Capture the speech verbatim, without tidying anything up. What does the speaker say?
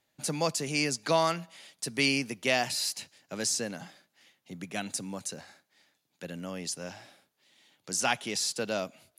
to mutter, he has gone to be the guest of a sinner. He began to mutter. Bit of noise there. But Zacchaeus stood up